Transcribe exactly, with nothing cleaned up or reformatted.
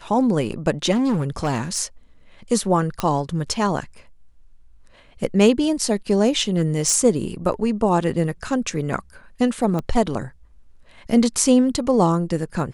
homely but genuine class, is one called Metallic. It may be in circulation in this city, but we bought it in a country nook and from a peddler, and it seemed to belong to the country.